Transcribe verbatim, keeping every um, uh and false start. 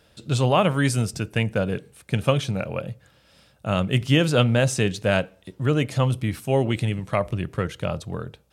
There's a lot of reasons to think that it can function that way. Um, it gives a message that really comes before we can even properly approach God's word.